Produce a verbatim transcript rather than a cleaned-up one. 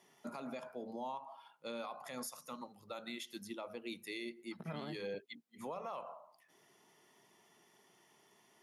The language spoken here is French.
un calvaire pour moi. Euh, après un certain nombre d'années, je te dis la vérité. Et puis, ah ouais. euh, et puis voilà.